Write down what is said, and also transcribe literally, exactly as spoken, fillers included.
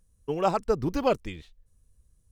নোংরা হাতটা ধুতে পারতিস।